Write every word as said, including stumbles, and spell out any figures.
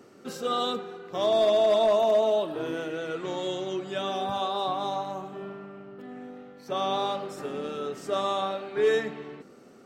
哈利路亚，上次上灵